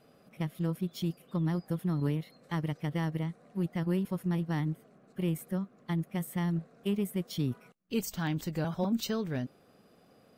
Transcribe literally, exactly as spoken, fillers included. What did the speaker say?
A fluffy chick come out of nowhere, abracadabra, with a wave of my wand, presto, and Kazam, eres the chick. It's time to go home, children.